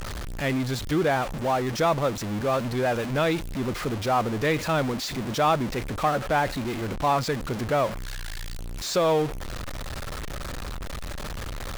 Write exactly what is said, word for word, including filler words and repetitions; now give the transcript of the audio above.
And you just do that while you're job hunting. You go out and do that at night. You look for the job in the daytime. Once you get the job, you take the card back, you get your deposit, good to go. So